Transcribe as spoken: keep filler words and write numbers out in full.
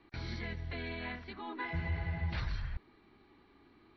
G P S Gourmet.